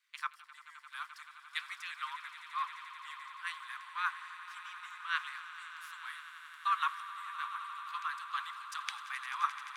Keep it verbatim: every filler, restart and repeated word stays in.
ไอ้คำผมรีวิวหมดแล้วถึงยังไม่เจอน้องเนี่ยผมก็รีวิวให้อยู่แล้วเพราะว่าที่นี่ดีมากเลยครับสวยต้อนรับผมดีตั้งแต่วันที่ผมเข้ามาจนตอนนี้ผมจะออกไปแล้วอ่ะ